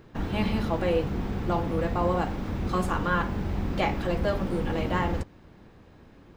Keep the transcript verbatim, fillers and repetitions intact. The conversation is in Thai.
ให้ให้เขาไปลองดูได้ป่ะว่าแบบเขาสามารถแกะคาแรคเตอร์คนอื่นอะไรได้